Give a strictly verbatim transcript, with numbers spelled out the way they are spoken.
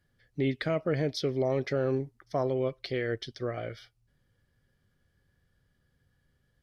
need comprehensive long-term follow-up care to thrive.